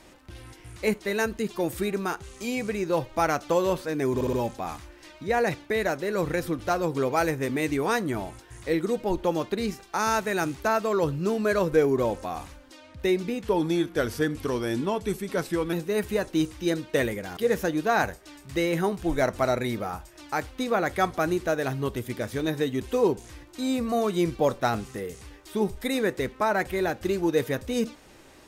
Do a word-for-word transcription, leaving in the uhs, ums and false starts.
Stellantis confirma híbridos para todos en Europa. Y a la espera de los resultados globales de medio año, el grupo automotriz ha adelantado los números de Europa. Te invito a unirte al centro de notificaciones de Fiatisti en Telegram. ¿Quieres ayudar? Deja un pulgar para arriba, activa la campanita de las notificaciones de YouTube y, muy importante, suscríbete para que la tribu de Fiatisti